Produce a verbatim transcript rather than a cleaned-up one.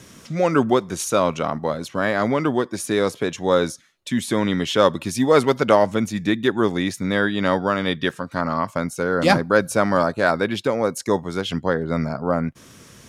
wonder what the sell job was, right? I wonder what the sales pitch was to Sony Michel, because he was with the Dolphins. He did get released, and they're, you know, running a different kind of offense there. And yeah. I read somewhere like, yeah, they just don't let skill position players in that run